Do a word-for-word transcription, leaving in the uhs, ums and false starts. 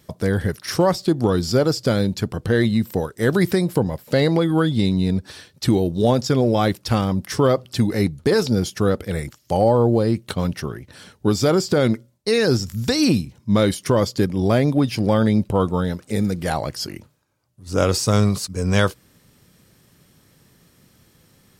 there have trusted Rosetta Stone to prepare you for everything from a family reunion to a once-in-a-lifetime trip to a business trip in a faraway country. Rosetta Stone is the most trusted language learning program in the galaxy. Rosetta Stone's been there